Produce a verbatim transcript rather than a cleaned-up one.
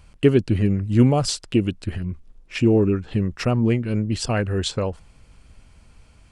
"Give it to him. You must give it to him," she ordered him, trembling and beside herself.